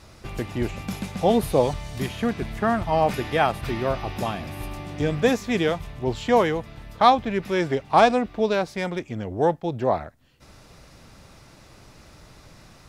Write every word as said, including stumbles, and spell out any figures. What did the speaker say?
execution. Also, be sure to turn off the gas to your appliance. In this video, we'll show you how to replace the idler pulley assembly in a Whirlpool dryer.